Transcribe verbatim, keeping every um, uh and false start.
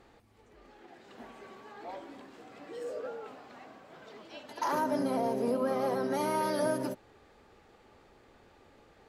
I've been everywhere, man, looking